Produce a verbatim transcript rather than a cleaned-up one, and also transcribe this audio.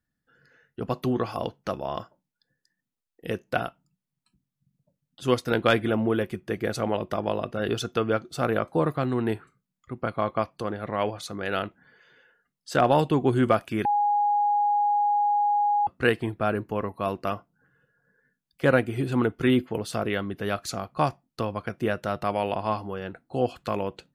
jopa turhauttavaa. Että suosittelen kaikille muillekin tekemään samalla tavalla. Tai jos et ole vielä sarjaa korkannut, niin rupeakaa katsoa ihan rauhassa. Meinaan. Se avautuu kuin hyvä kirja Breaking Badin porukalta. Kerrankin semmoinen prequel-sarja, mitä jaksaa katsoa, vaikka tietää tavallaan hahmojen kohtalot.